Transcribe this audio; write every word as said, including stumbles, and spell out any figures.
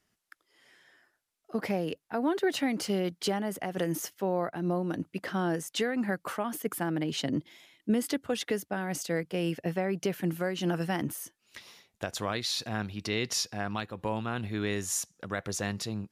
Okay, I want to return to Jenna's evidence for a moment because during her cross-examination, Mister Pushka's barrister gave a very different version of events. That's right. Um, he did. Uh, Michael Bowman, who is representing